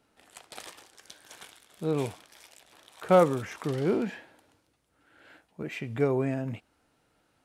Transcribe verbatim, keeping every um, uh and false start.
little cover screws, which should go in